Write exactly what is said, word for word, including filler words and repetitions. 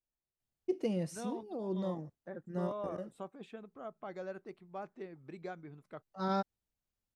E tem Não, assim não, ou não. não? É Não, só, né? só fechando pra, pra galera ter que bater, brigar mesmo, não ficar.